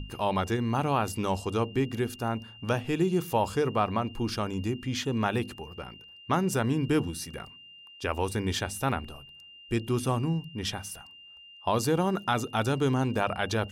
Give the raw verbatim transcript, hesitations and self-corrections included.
آمده مرا از ناخدا بگرفتند و هله فاخر بر من پوشانیده پیش ملک بردند. من زمین ببوسیدم. جواز نشستنم داد. به دو زانو نشستم. حاضران از ادب من در عجب